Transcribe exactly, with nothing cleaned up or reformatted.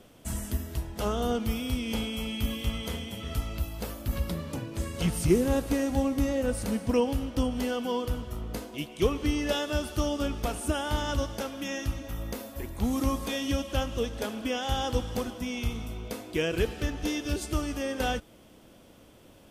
a mí. Quisiera que volvieras muy pronto, mi amor, y que olvidaras todo el pasado también. Te juro que yo tanto he cambiado por ti, que arrepentido estoy de la